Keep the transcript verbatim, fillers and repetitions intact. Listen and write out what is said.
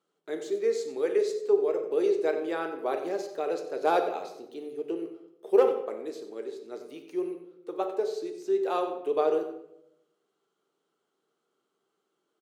أمۍ سٕنٛدِس مٲلِس تہٕ وۄرٕ بٲیِس درمیان واریاہس کالس تضاد آسنہٕ کِنۍ ہیوٚتُن خُرم پنٛنِس مٲلِس نزدیٖک یُن تہٕ وقتس سۭتۍ سۭتۍ آو دُبارٕ